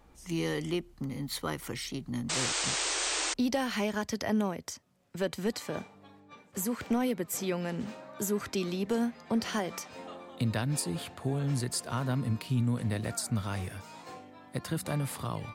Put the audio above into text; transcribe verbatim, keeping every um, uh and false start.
Wir lebten in zwei verschiedenen Welten. Ida heiratet erneut, wird Witwe, sucht neue Beziehungen, sucht die Liebe und Halt. In Danzig, Polen, sitzt Adam im Kino in der letzten Reihe. Er trifft eine Frau.